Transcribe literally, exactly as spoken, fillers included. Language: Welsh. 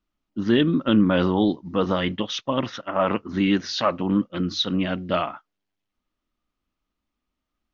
Ddim yn meddwl byddai dosbarth ar ddydd Sadwrn yn syniad da.